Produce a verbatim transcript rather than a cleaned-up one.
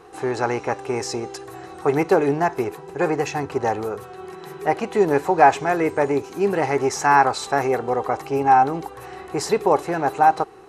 főzeléket készít. Hogy mitől ünnepi? Rövidesen kiderül. E kitűnő fogás mellé pedig imrehegyi száraz fehérborokat kínálunk, hisz riportfilmet láthat